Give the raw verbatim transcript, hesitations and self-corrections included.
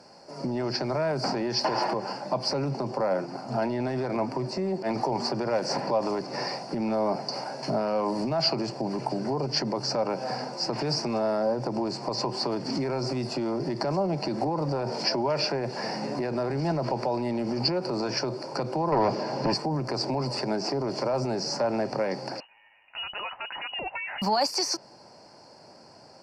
Мне очень нравится, я считаю, что абсолютно правильно. Они на верном пути. Военком собирается вкладывать именно э, в нашу республику, в город Чебоксары. Соответственно, это будет способствовать и развитию экономики города Чувашии, и одновременно пополнению бюджета, за счет которого республика сможет финансировать разные социальные проекты. Власти